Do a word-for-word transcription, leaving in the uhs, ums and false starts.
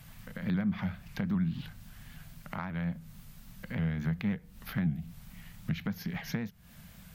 لمحة تدل على ذكاء فني، مش بس إحساس.